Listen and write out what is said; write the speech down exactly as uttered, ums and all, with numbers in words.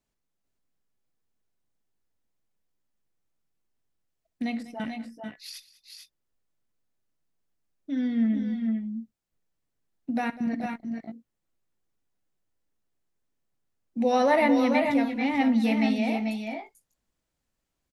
Ne güzel, ne güzel. Hmm. Hmm. Ben de, ben de. Bu aralar hem Bu aralar yemek hem yapmaya yemek hem yapmaya hem yemeğe. yemeğe.